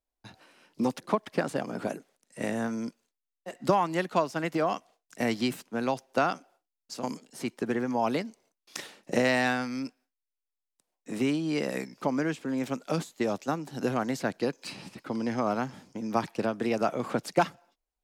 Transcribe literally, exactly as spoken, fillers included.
Något kort kan jag säga om mig själv. Daniel Karlsson heter jag. Jag är gift med Lotta som sitter bredvid Malin. Vi kommer ursprungligen från Östergötland. Det hör ni säkert. Det kommer ni höra. Min vackra breda östgötska.